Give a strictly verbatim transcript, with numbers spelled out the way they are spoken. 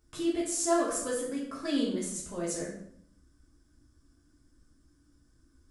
Keep it so explicitly clean, Missus Poyser.